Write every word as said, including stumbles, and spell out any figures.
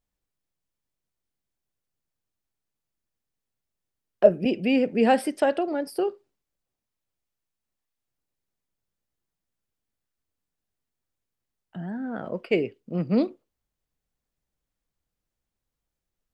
Äh, wie, wie, wie heißt die Zeitung, meinst du? Ah, okay. Mhm.